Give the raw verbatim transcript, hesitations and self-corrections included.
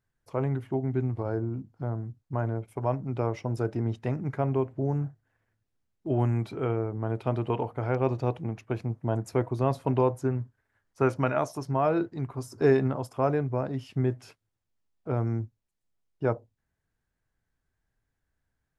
Australien geflogen bin, weil ähm, meine Verwandten da schon seitdem ich denken kann dort wohnen und äh, meine Tante dort auch geheiratet hat und entsprechend meine zwei Cousins von dort sind. Das heißt, mein erstes Mal in, Kos äh, in Australien war ich mit, ähm, ja,